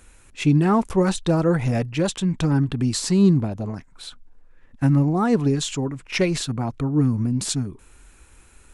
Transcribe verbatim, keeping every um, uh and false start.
She now thrust out her head just in time to be seen by the lynx, and the liveliest sort of chase about the room ensued.